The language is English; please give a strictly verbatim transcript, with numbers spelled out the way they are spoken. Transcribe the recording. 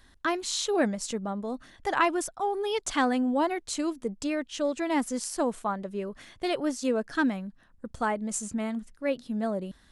I'm sure, Mister Bumble, that I was only a-telling one or two of the dear children as is so fond of you, that it was you a-coming, replied Missus Man with great humility.